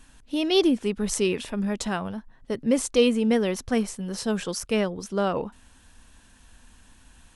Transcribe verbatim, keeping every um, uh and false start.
He immediately perceived from her tone that Miss Daisy Miller's place in the social scale was low.